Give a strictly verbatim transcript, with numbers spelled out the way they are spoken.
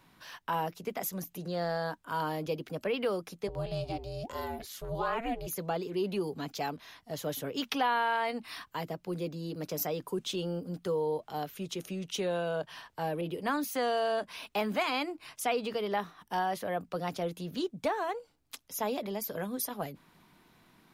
uh, kita tak semestinya uh, jadi penyiar radio. Kita boleh jadi uh, suara di sebalik radio, macam uh, suara-suara iklan, ataupun jadi macam saya coaching untuk uh, future-future uh, radio announcer. And then saya juga adalah uh, seorang pengacara T V dan saya adalah seorang usahawan.